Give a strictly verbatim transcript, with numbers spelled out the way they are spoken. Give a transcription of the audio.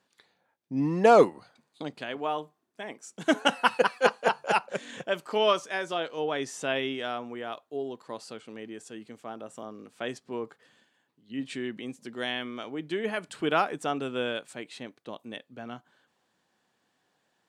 No. Okay, well, thanks. Of course, as I always say, um, we are all across social media, so you can find us on Facebook, YouTube, Instagram. We do have Twitter. It's under the fake shemp dot net banner.